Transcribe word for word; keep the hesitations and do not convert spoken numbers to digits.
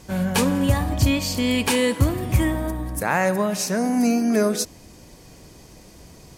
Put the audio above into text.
不要只是个过客，在我生命流逝。